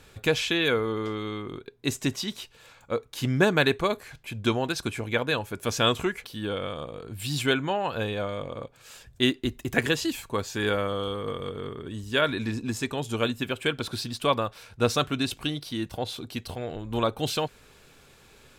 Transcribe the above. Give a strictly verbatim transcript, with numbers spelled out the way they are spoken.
cachet euh, esthétique euh, qui, même à l'époque, tu te demandais ce que tu regardais, en fait. Enfin, c'est un truc qui, euh, visuellement, est, euh, est, est, est agressif, quoi. C'est, euh, il y a les, les séquences de réalité virtuelle, parce que c'est l'histoire d'un, d'un simple d'esprit qui est trans, qui est trans, dont la conscience